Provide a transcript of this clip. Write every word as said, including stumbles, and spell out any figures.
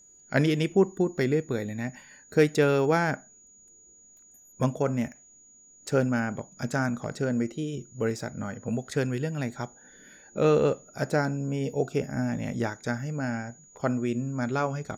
อันนี้อันนี้พูดพูดไปเรื่อยเปื่อยเลยนะเคยเจอว่าบางคนเนี่ยเชิญมาบอกอาจารย์ขอเชิญไปที่บริษัทหน่อยผมบอกเชิญไปเรื่องอะไรครับเอออาจารย์มี โอ เค อาร์ เนี่ยอยากจะให้มาคอนวินส์มาเล่าให้กับ